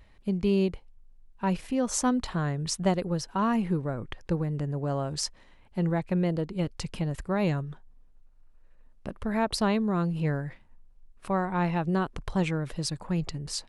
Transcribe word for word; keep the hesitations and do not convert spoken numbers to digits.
Indeed, I feel sometimes that it was I who wrote The Wind in the Willows and recommended it to Kenneth Grahame. But perhaps I am wrong here, for I have not the pleasure of his acquaintance.